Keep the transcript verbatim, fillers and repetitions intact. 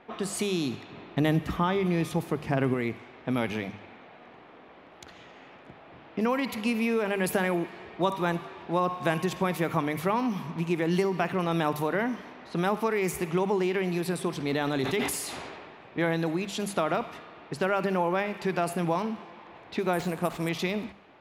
to see an entire new software category emerging. In order to give you an understanding of what, went, what vantage point we are coming from, we give you a little background on Meltwater. So Meltwater is the global leader in user and social media analytics. We are a Norwegian startup. We started out in Norway in two thousand one, two guys in a coffee machine.